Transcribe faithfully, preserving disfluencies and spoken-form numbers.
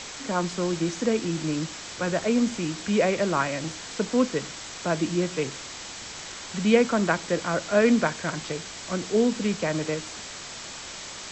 Council yesterday evening by the A N C P A Alliance, supported by the E F F. The D A conducted our own background check on all three candidates